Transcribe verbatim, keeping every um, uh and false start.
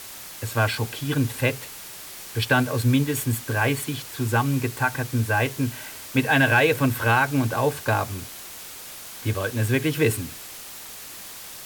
Es war schockierend fett, bestand aus mindestens dreißig zusammengetackerten Seiten mit einer Reihe von Fragen und Aufgaben. Die wollten es wirklich wissen.